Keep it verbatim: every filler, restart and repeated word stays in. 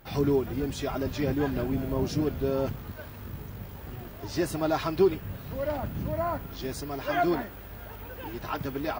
حلول يمشي على الجهه اليمنى وين موجود جاسم الحمدوني. جاسم الحمدوني يتعدى باللعب